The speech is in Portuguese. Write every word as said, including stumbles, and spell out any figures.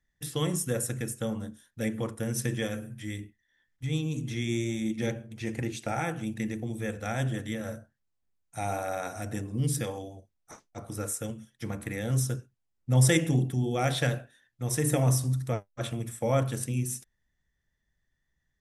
questões dessa questão, né? Da importância de, a- de, de, de, de, a- de acreditar, de entender como verdade ali a, a, a denúncia ou a acusação de uma criança. Não sei, tu, tu acha, não sei se é um assunto que tu acha muito forte, assim,